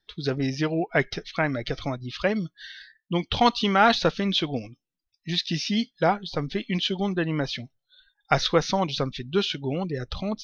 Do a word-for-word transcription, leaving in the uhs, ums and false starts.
vous avez zéro frame à quatre-vingt-dix frames. Donc trente images, ça fait une seconde. Jusqu'ici, là, ça me fait une seconde d'animation. À soixante, ça me fait deux secondes, et à trente,